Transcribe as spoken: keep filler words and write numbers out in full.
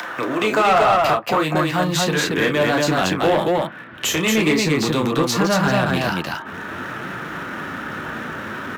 우리가, 우리가 닫고 있는 현실을, 현실을 외면하지 말고, 말고 주님이 계신 무덤으로 찾아가야 합니다.